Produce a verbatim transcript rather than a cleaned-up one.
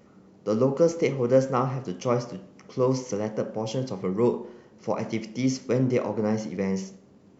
the local stakeholders now have the choice to close selected portions of a road for activities when they organise events